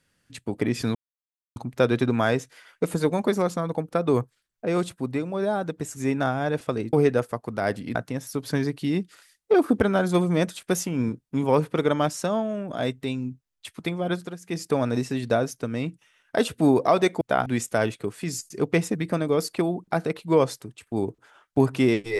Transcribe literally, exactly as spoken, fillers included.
Tipo, eu cresci no computador e tudo mais, eu ia fazer alguma coisa relacionada ao computador. Aí eu, tipo, dei uma olhada, pesquisei na área, falei, correr da faculdade e ah, tem essas opções aqui. Eu fui para análise de desenvolvimento, tipo assim, envolve programação, aí tem, tipo, tem várias outras questões, analista de dados também. Aí, tipo, ao decorrer do estágio que eu fiz, eu percebi que é um negócio que eu até que gosto, tipo, porque